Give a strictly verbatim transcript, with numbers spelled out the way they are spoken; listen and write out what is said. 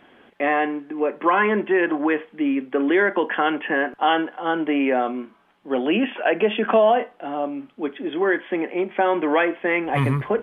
And what Brian did with the, the lyrical content on, on the um, release, I guess you call it, um, which is where it's singing, ain't found the right thing. I mm-hmm. can put